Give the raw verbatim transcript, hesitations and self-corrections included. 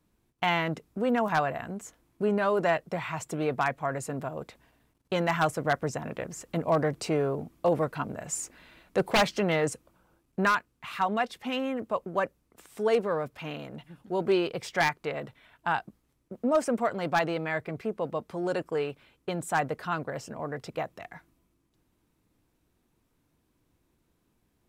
And we know how it ends. We know that there has to be a bipartisan vote in the House of Representatives in order to overcome this. The question is not how much pain, but what flavor of pain will be extracted, uh, most importantly by the American people, but politically inside the Congress in order to get there.